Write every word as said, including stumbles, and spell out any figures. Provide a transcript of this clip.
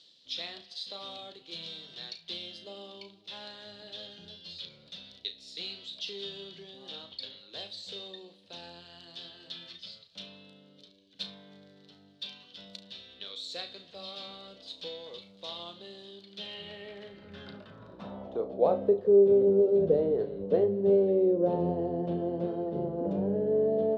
Chance to start again at days long past. It seems the children up and left so fast. No second thoughts for a farming man. Took what they could and then they ran.